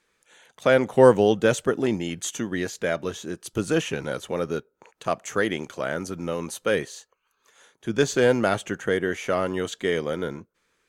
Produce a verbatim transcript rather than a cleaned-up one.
Clan Corval desperately needs to reestablish its position as one of the top trading clans in known space. To this end, Master Trader Sean Yosgalen and